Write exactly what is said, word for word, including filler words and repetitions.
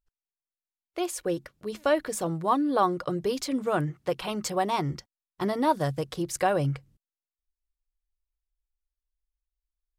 This week, we focus on one long unbeaten run that came to an end and another that keeps going.